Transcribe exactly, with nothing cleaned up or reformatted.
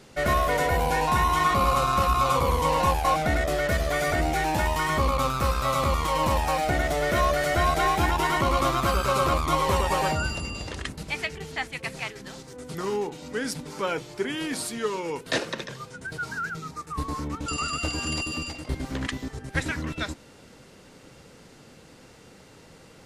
¿Es el crustáceo cascarudo? No, es Patricio.